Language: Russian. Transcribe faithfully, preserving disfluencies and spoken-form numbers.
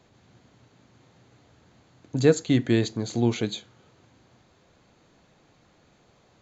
детские песни слушать